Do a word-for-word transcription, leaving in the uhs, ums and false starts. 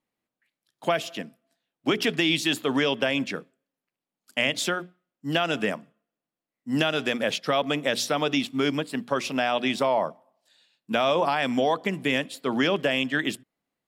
Question, which of these is the real danger? Answer, none of them. None of them, as troubling as some of these movements and personalities are. No, I am more convinced the real danger is